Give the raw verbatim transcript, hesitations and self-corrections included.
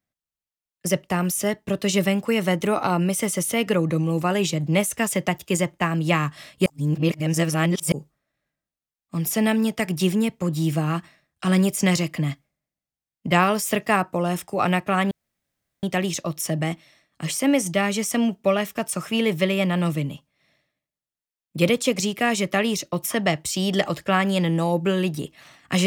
Zeptám se, protože venku je vedro a my se se ségrou domlouvali, že dneska se taťky zeptám já, jakým během ze vzánilci. On se na mě tak divně podívá, ale nic neřekne. Dál strká polévku a naklání talíř od sebe, až se mi zdá, že se mu polévka co chvíli vylije na noviny. Dědeček říká, že talíř od sebe při jídle odklání jen nobl lidi a že